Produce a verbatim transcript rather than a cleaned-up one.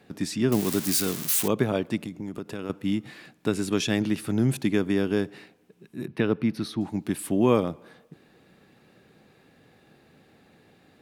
Oder dieser Vorbehalte gegenüber Therapie, dass es wahrscheinlich vernünftiger wäre, Therapie zu suchen, bevor